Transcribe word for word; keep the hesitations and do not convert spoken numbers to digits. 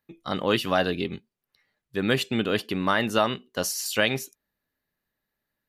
an euch weitergeben. Wir möchten mit euch gemeinsam das Strengths